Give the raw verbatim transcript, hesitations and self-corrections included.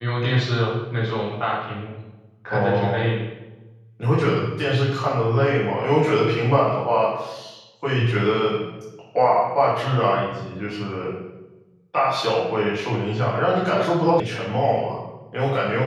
因为电视那种大屏幕看着挺哦，累的。你会觉得电视看得累吗？因为我觉得平板的话，会觉得画画质啊，以及就是大小会受影响，让你感受不到你全貌嘛。因为我感觉